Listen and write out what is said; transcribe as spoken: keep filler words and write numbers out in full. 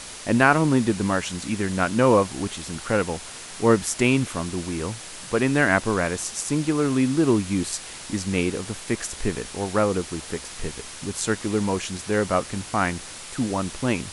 And not only did the Martians either not know of, which is incredible, or abstain from the wheel, but in their apparatus singularly little use is made of the fixed pivot, or relatively fixed pivot, with circular motions thereabout confined to one plane.